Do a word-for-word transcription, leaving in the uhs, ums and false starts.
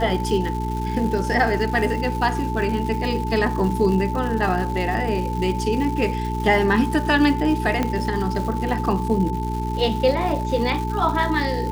de China. Entonces a veces parece que es fácil, pero hay gente que, que las confunde con la bandera de, de China, que, que además es totalmente diferente, o sea, no sé por qué las confunden. Es que la de China es roja, mal,